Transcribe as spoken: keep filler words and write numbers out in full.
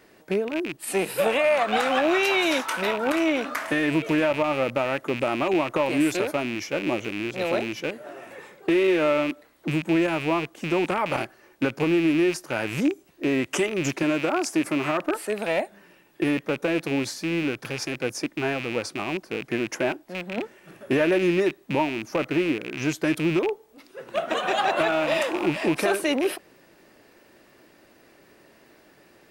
Palin. C'est vrai, mais oui! Mais oui! Et vous pourriez avoir Barack Obama, ou encore Bien mieux sûr. sa femme Michelle. Moi, j'aime mieux sa oui. femme Michelle. Et euh, vous pourriez avoir qui d'autre? Ah, ben, le premier ministre à vie et King du Canada, Stephen Harper. C'est vrai. Et peut-être aussi le très sympathique maire de Westmount, Peter Trent. Mm-hmm. Et à la limite, bon, une fois pris, Justin Trudeau. euh, au, auquel... Ça, c'est ni